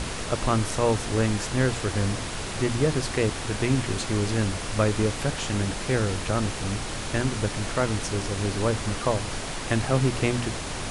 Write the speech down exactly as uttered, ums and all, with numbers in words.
upon Saul's laying snares for him, did yet escape the dangers he was in by the affection and care of Jonathan, and the contrivances of his wife Michal, and how he came to